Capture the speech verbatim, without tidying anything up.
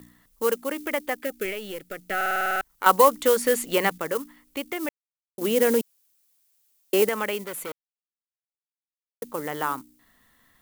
ஒரு குறிப்பிடத்தக்க பிழை ஏற்பட்டால் அபோப்டோசிஸ் எனப்படும் திட்டமிட்ட உயிரணு சேதமடைந்த செல் கொள்ளலாம்.